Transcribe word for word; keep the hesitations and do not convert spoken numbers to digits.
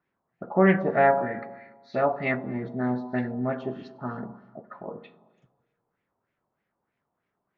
According to Afric, Southampton was now spending much of his time at court.